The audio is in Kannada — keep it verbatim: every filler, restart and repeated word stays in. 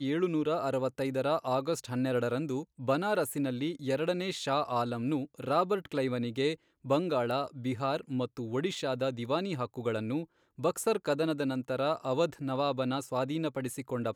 ಏಳುನೂರ ಅರವತ್ತೈದರ ಆಗಸ್ಟ್ ಹನ್ನೆರಡರಂದು, ಬನಾರಸ್ಸಿನಲ್ಲಿ ಎರಡನೇ ಷಾ ಆಲಂನು ರಾಬರ್ಟ್ ಕ್ಲೈವನಿಗೆ ಬಂಗಾಳ, ಬಿಹಾರ್ ಮತ್ತು ಒಡಿಶಾದ ದಿವಾನಿ ಹಕ್ಕುಗಳನ್ನು, ಬಕ್ಸರ್ ಕದನದ ನಂತರ ಅವಧ್ ನವಾಬನ ಸ್ವಾಧೀನಪಡಿಸಿಕೊಂಡ